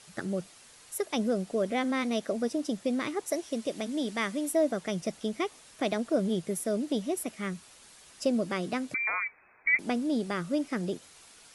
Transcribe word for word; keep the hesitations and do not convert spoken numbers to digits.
Tập một. Sức ảnh hưởng của drama này cộng với chương trình khuyến mãi hấp dẫn khiến tiệm bánh mì bà Huynh rơi vào cảnh chật kín khách, phải đóng cửa nghỉ từ sớm vì hết sạch hàng. Trên một bài đăng, bánh mì bà Huynh khẳng định